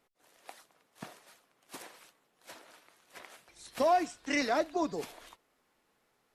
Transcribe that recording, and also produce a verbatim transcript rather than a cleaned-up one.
Стой, стрелять буду!